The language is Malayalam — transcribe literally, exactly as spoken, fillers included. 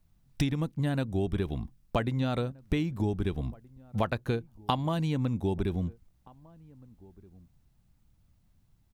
തിരുമജ്ഞാന ഗോപുരവും പടിഞ്ഞാറ് പേയ് ഗോപുരവും വടക്ക് അമ്മാനിയമ്മൻ ഗോപുരവും